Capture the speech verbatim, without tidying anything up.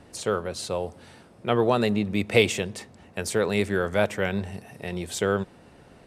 service. So number one, they need to be patient. And certainly if you're a veteran and you've served,